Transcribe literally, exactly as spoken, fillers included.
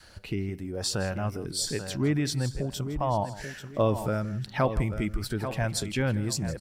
Turkey, the U S A, and others. It really is an important part of um, helping people through the cancer journey, isn't it?